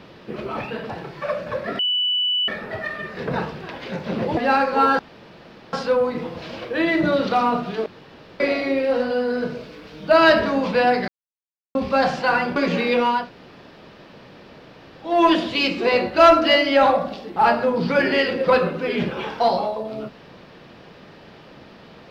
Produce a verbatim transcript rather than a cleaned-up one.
Et nous entrons d'un ouvert au bassin gérant. On s'y fait comme des lions à nous geler le code pénal.